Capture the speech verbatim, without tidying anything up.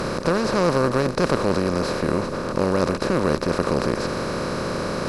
There is, however, a great difficulty in this view, or rather two great difficulties.